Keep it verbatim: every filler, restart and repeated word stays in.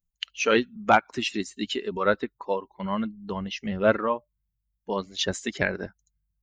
شاید وقتش رسیده که عبارت کارکنان دانش محور را بازنشسته کرده.